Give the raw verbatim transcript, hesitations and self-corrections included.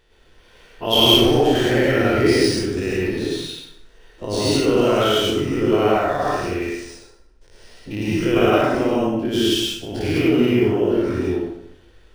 Als een hoofdgegeven naar de eerste betekent is, dan zien we dat daar een solide laag achter ligt. Die diepe laag kan dus op drie manieren worden gedeeld.